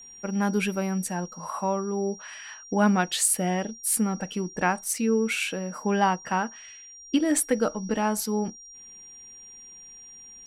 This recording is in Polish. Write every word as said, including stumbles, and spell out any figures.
nadużywający alkoholu, łamacz serc, no taki utracjusz, y, hulaka. Ile z tego obrazu